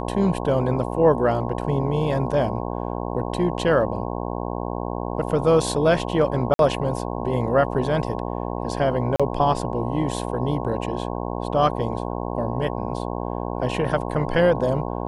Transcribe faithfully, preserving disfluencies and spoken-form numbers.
tombstone in the foreground between me and them were two cherubim. But for those celestial embellishments being represented as having no possible use for knee breeches, stockings, or mittens, I should have compared them